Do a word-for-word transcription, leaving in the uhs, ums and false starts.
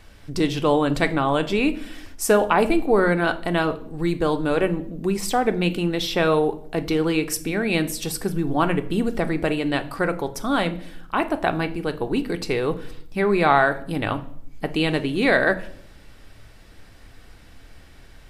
digital and technology. So I think we're in a in a rebuild mode, and we started making this show a daily experience just because we wanted to be with everybody in that critical time. I thought that might be like a week or two. Here we are, you know, at the end of the year.